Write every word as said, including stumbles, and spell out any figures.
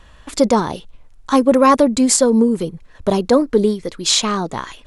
have to die, I would rather do so moving, but I don't believe that we shall die.